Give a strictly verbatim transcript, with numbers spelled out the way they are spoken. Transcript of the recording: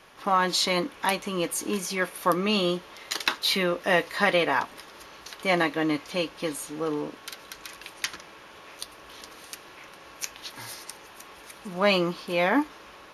punch, and I think it's easier for me to uh, cut it out. Then I'm going to take his little wing here.